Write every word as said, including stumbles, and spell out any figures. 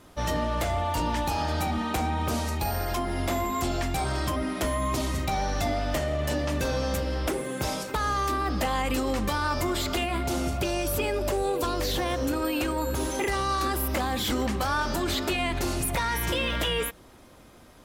Подарю бабушке песенку волшебную, расскажу бабушке сказки и